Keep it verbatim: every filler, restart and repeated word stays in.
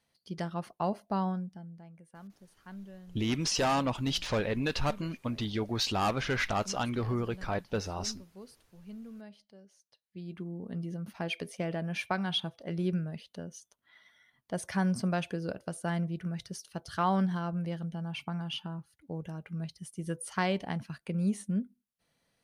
die darauf aufbauend dann dein gesamtes Handeln Lebensjahr noch nicht vollendet hatten und die jugoslawische Staatsangehörigkeit besaßen. Bewusst, wohin du möchtest, wie du in diesem Fall speziell deine Schwangerschaft erleben möchtest. Das kann zum Beispiel so etwas sein, wie du möchtest Vertrauen haben während deiner Schwangerschaft oder du möchtest diese Zeit einfach genießen.